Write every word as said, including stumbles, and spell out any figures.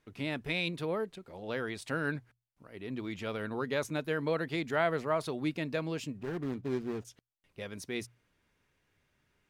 The campaign tour took a hilarious turn right into each other, and we're guessing that their motorcade drivers are also weekend demolition derby enthusiasts. Kevin Spacey